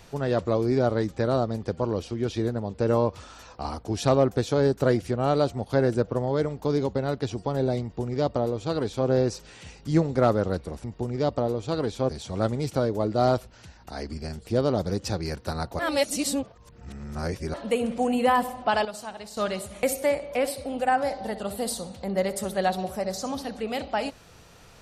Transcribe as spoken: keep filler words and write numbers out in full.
una y aplaudida reiteradamente por los suyos, Irene Montero ha acusado al P S O E de traicionar a las mujeres, de promover un código penal que supone la impunidad para los agresores y un grave retroceso. Impunidad para los agresores. La ministra de Igualdad ha evidenciado la brecha abierta en la cual... de impunidad para los agresores. Este es un grave retroceso en derechos de las mujeres. Somos el primer país...